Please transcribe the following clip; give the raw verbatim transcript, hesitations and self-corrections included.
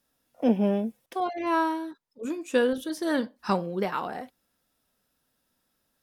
嗯哼。对啊，我就觉得就是很无聊欸。